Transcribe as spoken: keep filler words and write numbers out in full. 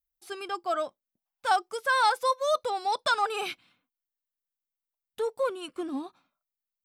休みだからたくさん遊ぼうと思ったのに。どこに行くの？